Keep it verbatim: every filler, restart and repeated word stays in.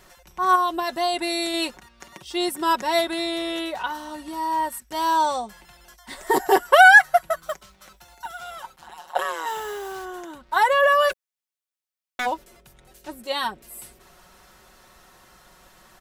Oh, my baby. She's my baby. Oh, yes, Belle. I don't know what. Let's dance.